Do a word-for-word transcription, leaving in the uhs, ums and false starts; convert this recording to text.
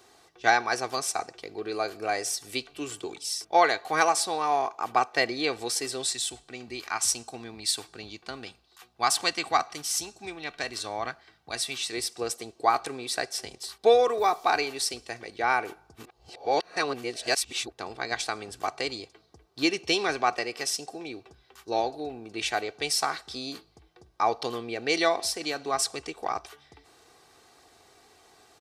Já é a mais avançada, que é Gorilla Glass Victus dois. Olha, com relação à bateria, vocês vão se surpreender assim como eu me surpreendi também. O A cinquenta e quatro tem cinco mil miliampères-hora, o S vinte e três Plus tem quatro mil e setecentos. Por o aparelho ser intermediário, então vai gastar menos bateria. E ele tem mais bateria que é cinco mil. Logo, me deixaria pensar que a autonomia melhor seria a do A cinquenta e quatro.